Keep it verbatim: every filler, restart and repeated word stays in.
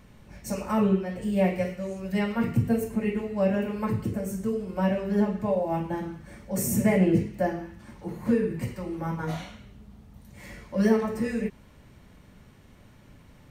som allmän egendom. Vi har maktens korridorer och maktens domare, och vi har barnen och svälten och sjukdomarna. Och vi har natur.